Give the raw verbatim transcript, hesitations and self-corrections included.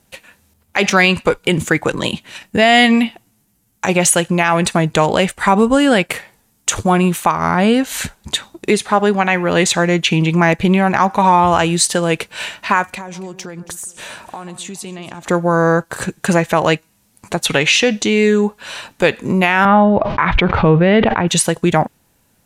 I drank, but infrequently. Then I guess like now into my adult life, probably like twenty-five is probably when I really started changing my opinion on alcohol. I used to like have casual drinks on a Tuesday night after work because I felt like that's what I should do. But now after COVID, I just like, we don't